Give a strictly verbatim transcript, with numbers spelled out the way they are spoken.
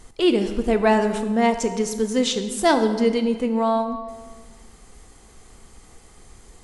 Edith, with a rather phlegmatic disposition, seldom did anything wrong.